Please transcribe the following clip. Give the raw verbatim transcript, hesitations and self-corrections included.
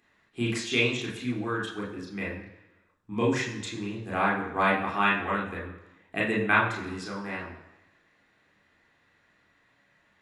He exchanged a few words with his men, motioned to me that I would ride behind one of them, and then mounted his own animal.